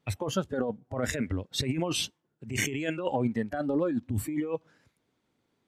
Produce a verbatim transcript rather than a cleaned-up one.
las cosas, pero, por ejemplo, seguimos digiriendo o intentándolo el tufillo